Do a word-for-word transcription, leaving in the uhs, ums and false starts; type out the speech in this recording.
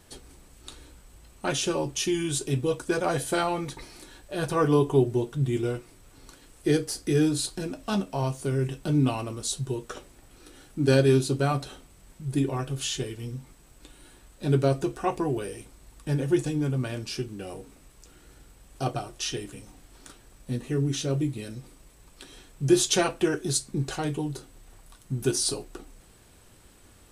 I shall choose a book that I found at our local book dealer. It is an unauthored, anonymous book that is about the art of shaving and about the proper way and everything that a man should know about shaving. And here we shall begin. This chapter is entitled The Soap.